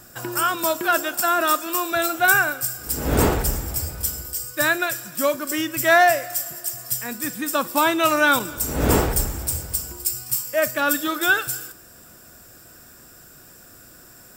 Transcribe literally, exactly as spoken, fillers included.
आ मौका दिता रब नूं मिलदा तीन युग बीत गए and this is the final round. ये कलयुग